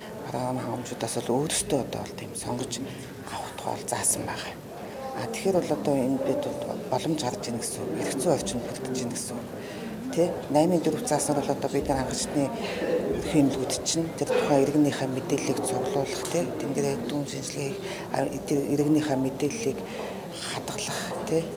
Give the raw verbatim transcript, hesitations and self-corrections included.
Манай хаамжуудаас бол өөрсдөө одоо тийм сонгож авах тухай заасан байгаа. А тэгэхээр бол одоо энэ бид боломж гарч ийн гэсэн үг, эрх зүйн орчинд бүрдэж ийн гэсэн үг. Тэ наймын дөрөв зааснаар бол одоо бид нар хангалтны хэмлгүүд чинь тэр тухайн иргэнийхээ мэдээллийг цуглуулах, тэ тэнгэрээ дүн шинжилгээ, иргэнийхээ мэдээллийг хадгалах, тэ